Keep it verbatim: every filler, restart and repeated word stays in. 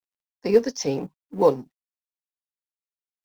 The other team won.